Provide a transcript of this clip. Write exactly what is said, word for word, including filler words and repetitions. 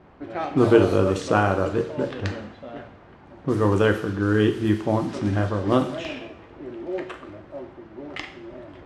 A little bit of the other side of it, but uh, we'll go over there for great viewpoints and have our lunch.